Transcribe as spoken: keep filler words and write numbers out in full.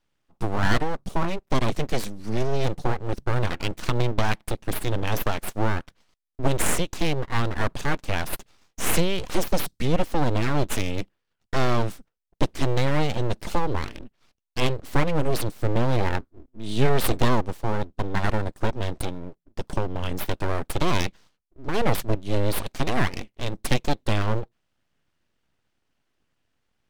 broader point that I think is really important with burnout, and coming back to Christina Maslach's work. When C came on our podcast, C has this beautiful analogy of the canary in the coal mine. And for anyone who isn't familiar, years ago, before the modern equipment and the coal mines that there are today, miners would use a canary and take it down